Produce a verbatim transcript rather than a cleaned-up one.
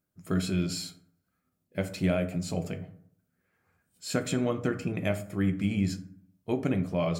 versus F T I Consulting. Section one thirteen F three B's opening clause